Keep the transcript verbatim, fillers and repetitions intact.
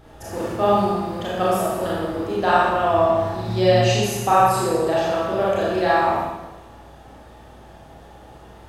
Scurbăm, încercăm să punem în cutii, dar e și spațiu de așa natură, clădirea